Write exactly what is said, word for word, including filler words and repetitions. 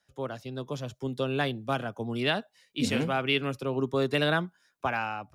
por haciendoCosas.online barra comunidad y uh-huh. se os va a abrir nuestro grupo de Telegram para